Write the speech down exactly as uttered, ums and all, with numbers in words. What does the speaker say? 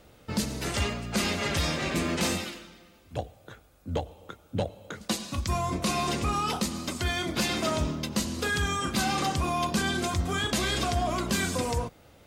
Doc, doc, doc.